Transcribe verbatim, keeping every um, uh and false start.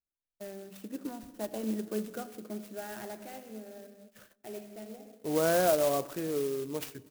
Euh, je sais plus comment ça s'appelle, mais le poids du corps, c'est quand tu vas à la cage, euh, à l'extérieur. Ouais, alors après, euh, moi je fais